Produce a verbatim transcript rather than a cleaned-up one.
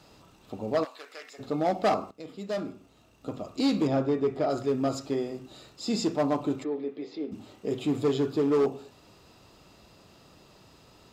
Il faut qu'on voit dans quel cas exactement on parle. Si c'est pendant que tu ouvres les piscines et tu fais jeter l'eau